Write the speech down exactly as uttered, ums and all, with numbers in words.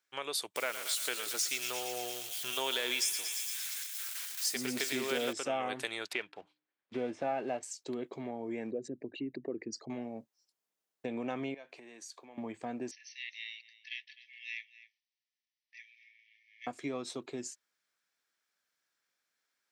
Más Los Sopranos, pero es así, no, no la he visto. Siempre he Sí, querido yo verla, pero no he esa, tenido tiempo. yo esa la estuve como viendo hace poquito porque es como, tengo una amiga que es como muy fan de esa serie mafioso que es